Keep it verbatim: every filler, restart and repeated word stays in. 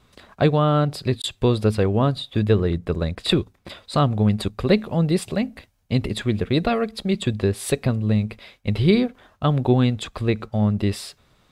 I want, let's suppose that I want to delete the link too. So I'm going to click on this link and it will redirect me to the second link. And here I'm going to click on this